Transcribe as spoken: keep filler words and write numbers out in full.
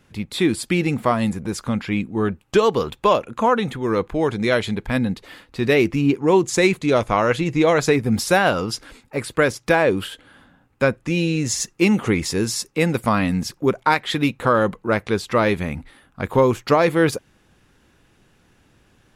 Speeding fines in this country were doubled. But according to a report in the Irish Independent today, the Road Safety Authority, the R S A themselves, expressed doubt that these increases in the fines would actually curb reckless driving. I quote, drivers